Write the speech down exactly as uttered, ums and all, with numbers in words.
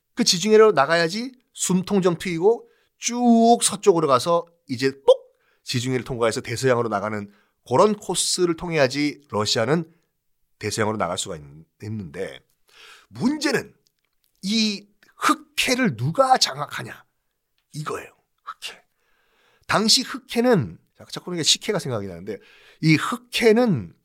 그 지중해로 나가야지 숨통 좀 트이고 쭉 서쪽으로 가서 이제 뽁 지중해를 통과해서 대서양으로 나가는 그런 코스를 통해야지 러시아는 대서양으로 나갈 수가 있, 있는데 문제는 이 흑해를 누가 장악하냐 이거예요. 흑해. 당시 흑해는 자꾸 식해가 생각이 나는데 이 흑해는